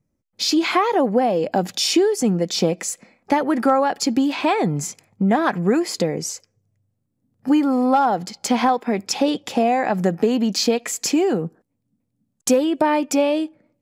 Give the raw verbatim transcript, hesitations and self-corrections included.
She had a way of choosing the chicks that would grow up to be hens, not roosters. We loved to help her take care of the baby chicks, too. Day by day,